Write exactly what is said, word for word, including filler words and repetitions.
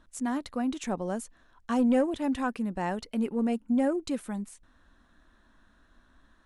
It's not going to trouble us. I know what I'm talking about, and it will make no difference.